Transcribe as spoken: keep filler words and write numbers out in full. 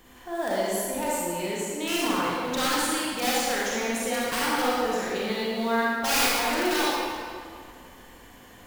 Because it has Leah's name on it. Which honestly, yes, for a tramp stamp, I don't know if those are in anymore. But I really don't.